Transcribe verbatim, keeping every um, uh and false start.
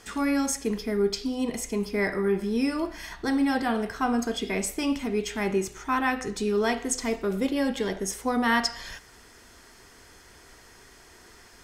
tutorial, skincare routine, skincare review. Let me know down in the comments what you guys think. Have you tried these products? Do you like this type of video? Do you like this format?